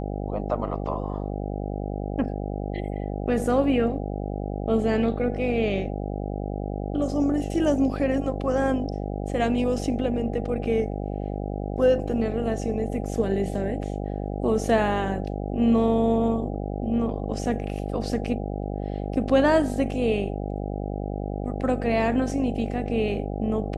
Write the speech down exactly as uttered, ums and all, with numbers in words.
Cuéntamelo todo. Pues obvio, o sea, no creo que los hombres y las mujeres no puedan ser amigos simplemente porque pueden tener relaciones sexuales, ¿sabes? O sea, no, no, o sea, que, o sea, que, que puedas de que procrear no significa que no